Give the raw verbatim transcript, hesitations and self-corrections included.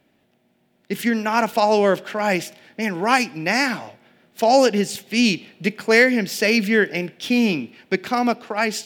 If you're not a follower of Christ, man, right now, fall at his feet, declare him Savior and King, become a Christ